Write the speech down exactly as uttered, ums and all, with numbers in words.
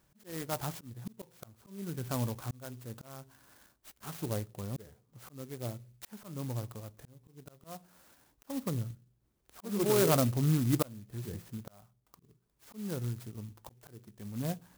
죄가 다수입니다. 형법상 성인을 대상으로 강간죄가 다수가 있고요. 네. 서너 개가 최소한 넘어갈 것 같아요. 거기다가 청소년, 성보호에 관한 법률 위반이 될 수 있습니다. 그 손녀를 지금 겁탈했기 때문에